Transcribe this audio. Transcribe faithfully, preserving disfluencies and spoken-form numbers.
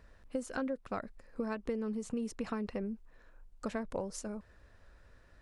His underclerk, who had been on his knees behind him, got up also.